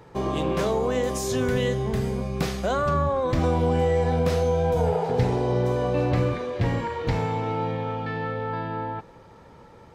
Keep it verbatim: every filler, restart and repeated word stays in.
You know it's written on the wind.